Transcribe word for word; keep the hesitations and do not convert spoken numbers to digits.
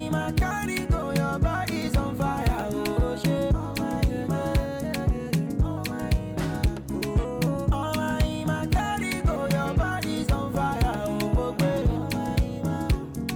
My carry go, your body's on fire. Oh shit. Oh my, oh my, oh my, my carry go, your body's on fire. Oh baby.